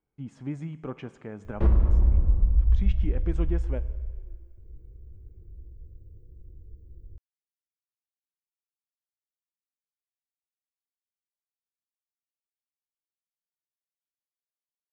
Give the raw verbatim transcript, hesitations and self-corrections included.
s vizí pro české zdravotnictví. V příští epizodě své